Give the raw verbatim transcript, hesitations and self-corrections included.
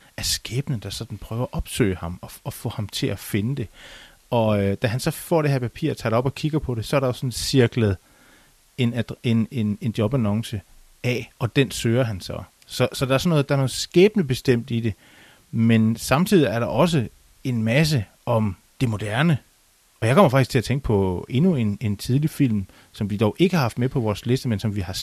af skæbnen, der sådan prøver at opsøge ham og, og få ham til at finde det. Og øh, da han så får det her papir, tager det op og kigger på det, så er der jo sådan cirklet en, en, en, en jobannonce af, og den søger han så. Så, så der er sådan noget, der er noget skæbnebestemt i det, men samtidig er der også en masse om det moderne. Og jeg kommer faktisk til at tænke på endnu en, en tidlig film, som vi dog ikke har haft med på vores liste, men som vi har